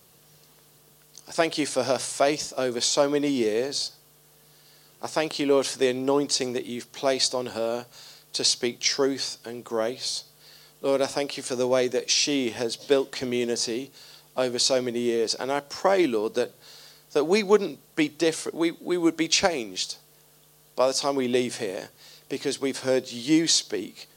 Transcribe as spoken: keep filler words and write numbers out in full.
I thank you for her faith over so many years. I thank you, Lord, for the anointing that you've placed on her to speak truth and grace. Lord, I thank you for the way that she has built community over so many years. And I pray, Lord, that, that we wouldn't be different. We, we would be changed by the time we leave here, because we've heard you speak